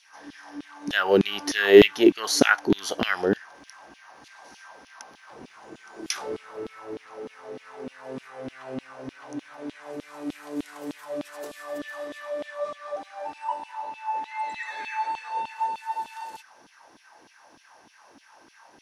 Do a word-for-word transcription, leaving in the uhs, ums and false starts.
Now we'll need to get Gosaku's armor.